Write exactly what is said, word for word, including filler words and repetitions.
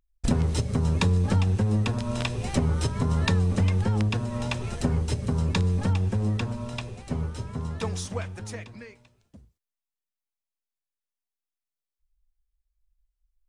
Don't sweat the technique.